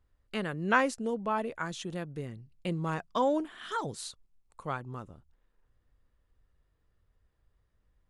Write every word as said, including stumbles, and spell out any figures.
And a nice nobody I should have been, in my own house, cried Mother.